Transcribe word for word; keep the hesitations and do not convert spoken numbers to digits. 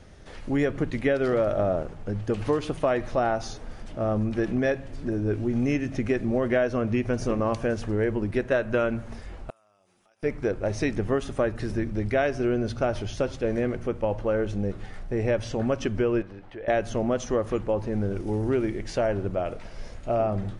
We have put together a, a, a diversified class um, that met, that we needed to get more guys on defense and on offense. We were able to get that done. Um, I think that I say diversified because the, the guys that are in this class are such dynamic football players, and they, they have so much ability to, to add so much to our football team that we're really excited about it. Um,